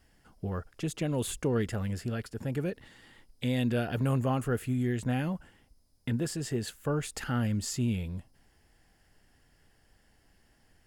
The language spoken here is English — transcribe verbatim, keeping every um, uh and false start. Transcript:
or just general storytelling as he likes to think of it. And uh, I've known Vaughn for a few years now, and this is his first time seeing